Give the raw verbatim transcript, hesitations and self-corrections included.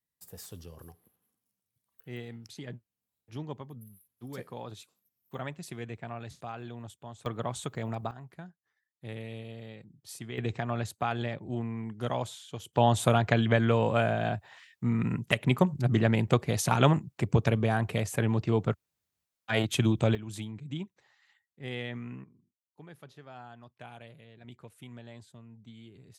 stesso giorno. E, sì, aggiungo proprio due sì. cose. Sicuramente si vede che hanno alle spalle uno sponsor grosso che è una banca, e si vede che hanno alle spalle un grosso sponsor anche a livello eh, mh, tecnico, l'abbigliamento, che è Salomon, che potrebbe anche essere il motivo per cui hai ceduto alle lusinghe di. E, come faceva notare l'amico Finn Melanson di